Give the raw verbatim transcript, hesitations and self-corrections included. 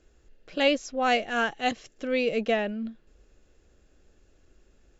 Place white at f three again.